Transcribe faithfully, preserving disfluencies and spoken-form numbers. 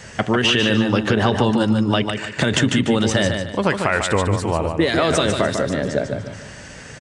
apparition and like could help him, and then like kind of two people in his head. Well, it's like Firestorm. It's a lot of yeah. Oh, it's like a Firestorm. Yeah, exactly.